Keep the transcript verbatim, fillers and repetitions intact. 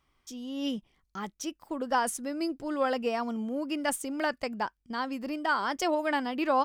ಛೀ! ಆ ಚಿಕ್ಕ್ ಹುಡ್ಗ ಸ್ವಿಮ್ಮಿಂಗ್ ಪೂಲ್ ಒಳ್ಗೆ ಅವ್ನ್ ಮೂಗಿಂದ ಸಿಂಬ್ಳ ತೆಗ್ದ. ನಾವ್ ಇದ್ರಿಂದ ಆಚೆ ಹೋಗಣ ನಡೀರೋ.